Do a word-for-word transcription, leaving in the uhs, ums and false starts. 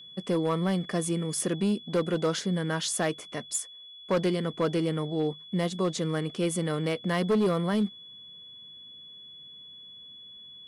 u online kazinu u Srbiji, dobrodošli na naš sajt Taps. Podeljeno podeljeno u Nečbođen Lenikazino net najbolji online